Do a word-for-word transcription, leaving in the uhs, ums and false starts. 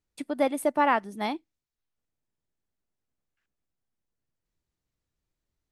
Tipo, deles separados, né?